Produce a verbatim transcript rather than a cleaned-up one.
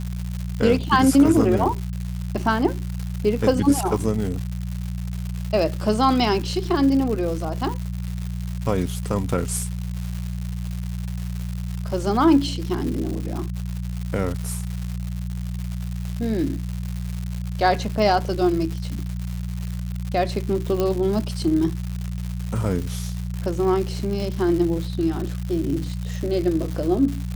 Biri Evet, birisi kendini vuruyor. kazanıyor. Efendim? Biri Evet, birisi kazanıyor. kazanıyor. Evet, kazanmayan kişi kendini vuruyor zaten. Hayır, tam tersi. Kazanan kişi kendini vuruyor. Evet. Hmm. Gerçek hayata dönmek için. Gerçek mutluluğu bulmak için mi? Hayır. Kazanan kişi niye kendini vursun ya? Çok ilginç. Düşünelim bakalım.